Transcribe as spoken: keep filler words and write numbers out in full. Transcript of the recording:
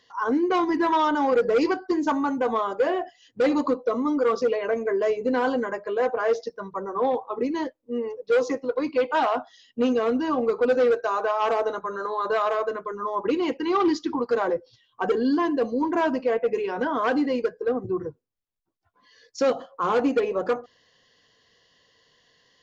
அந்த விதமான ஒரு தெய்வத்தின் சம்பந்தமாக தெய்வ குத்தம்ங்கிற சில இடங்கள்ல இதனால நடக்கல பிராயஷ்சித்தம் பண்ணணும் அப்படின்னு உம் ஜோசியத்துல போய் கேட்டா நீங்க வந்து உங்க குலதெய்வத்தை அதை ஆராதனை பண்ணணும் அதை ஆராதனை பண்ணணும் அப்படின்னு எத்தனையோ லிஸ்ட் கொடுக்குறாளு. அதெல்லாம் இந்த மூன்றாவது கேட்டகரியான ஆதி தெய்வத்துல வந்துடுறது. சோ ஆதி தெய்வகம்